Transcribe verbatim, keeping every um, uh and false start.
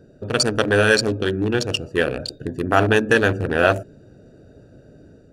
otras enfermedades autoinmunes asociadas, principalmente la enfermedad